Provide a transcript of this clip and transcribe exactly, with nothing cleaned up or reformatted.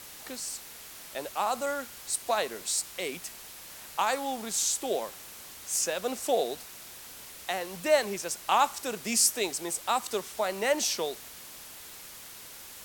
and other spiders ate, I will restore sevenfold. And then he says, after these things, means after financial